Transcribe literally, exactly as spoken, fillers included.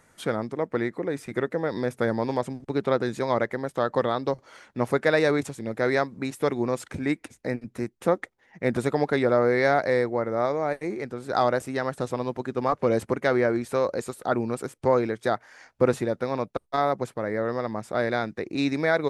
Emocionante la película y sí creo que me, me está llamando más un poquito la atención ahora que me estaba acordando, no fue que la haya visto, sino que había visto algunos clics en TikTok, entonces como que yo la había eh, guardado ahí, entonces ahora sí ya me está sonando un poquito más, pero es porque había visto esos algunos spoilers ya, pero si la tengo anotada, pues para ir a verla más adelante. Y dime algo,